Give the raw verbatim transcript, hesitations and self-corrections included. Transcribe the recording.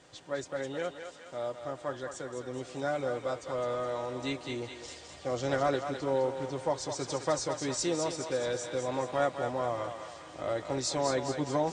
Je pourrais espérer mieux. Euh, première fois que j'accède aux demi-finales, euh, battre euh, Andy qui, qui en général est plutôt, plutôt fort sur cette surface, surtout ici, non, c'était vraiment incroyable pour moi. Euh, conditions avec beaucoup de vent.